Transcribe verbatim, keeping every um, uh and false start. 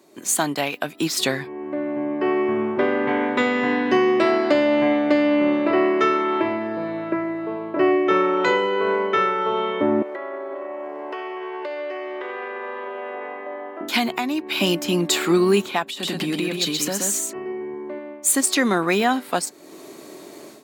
Sunday of Easter. Can any painting truly capture the beauty of Jesus? Sister Maria Fos-